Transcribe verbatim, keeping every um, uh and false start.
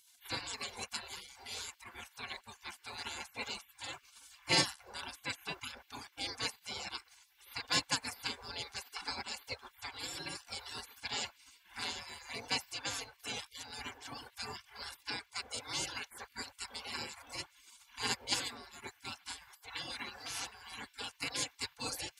Abbiamo una raccolta finora almeno una raccolta netta positiva